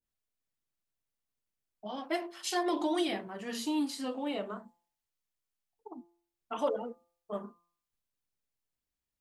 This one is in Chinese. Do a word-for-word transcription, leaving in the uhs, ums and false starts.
哦，哎，是他们公演吗？就是新一期的公演吗？然后，然后，嗯，